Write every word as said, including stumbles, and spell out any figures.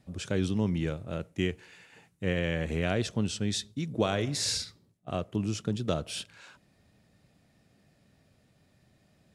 buscar isonomia, a ter é, reais condições iguais a todos os candidatos.